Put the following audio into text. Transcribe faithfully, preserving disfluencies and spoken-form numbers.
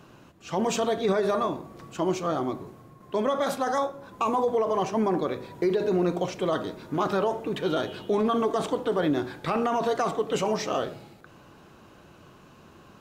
সমস্যাটা কি হয় জানো? সমস্যা হয় আমাকে, তোমরা প্যাঁচ লাগাও, আমাকে পোলাপান অসম্মান করে, এইটাতে মনে কষ্ট লাগে, মাথায় রক্ত উঠে যায়, অন্যান্য কাজ করতে পারি না, ঠান্ডা মাথায় কাজ করতে সমস্যা হয়।